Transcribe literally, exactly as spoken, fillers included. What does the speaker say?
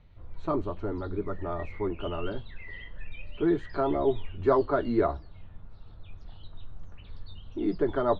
sam zacząłem nagrywać na swoim kanale. To jest kanał Działka i ja. I ten kanał